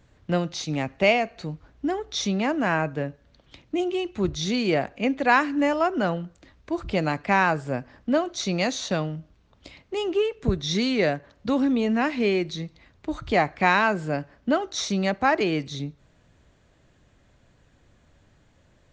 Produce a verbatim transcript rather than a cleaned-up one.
Não tinha teto, não tinha nada. Ninguém podia entrar nela não, porque na casa não tinha chão. Ninguém podia dormir na rede, porque a casa não tinha parede.